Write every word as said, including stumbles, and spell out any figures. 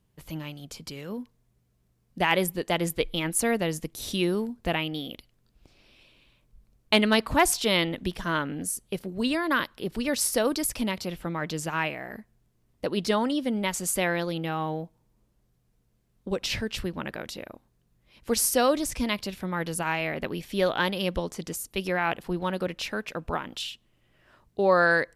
the thing I need to do. That is the, that is the answer. That is the cue that I need. And my question becomes, if we are not, if we are so disconnected from our desire that we don't even necessarily know what church we want to go to, if we're so disconnected from our desire that we feel unable to just figure out if we want to go to church or brunch, or